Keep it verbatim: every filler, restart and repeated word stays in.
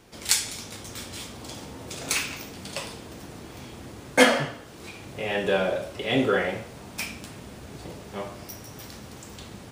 And uh, the end grain, oh,